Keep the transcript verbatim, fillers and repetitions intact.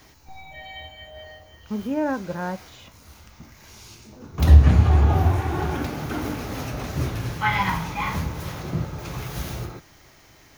Гера Грач.